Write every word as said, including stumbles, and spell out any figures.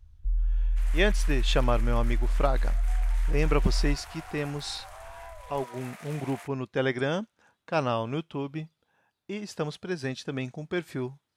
E antes de chamar meu amigo Fraga, lembro a vocês que temos algum, um grupo no Telegram, canal no YouTube e estamos presentes também com o perfil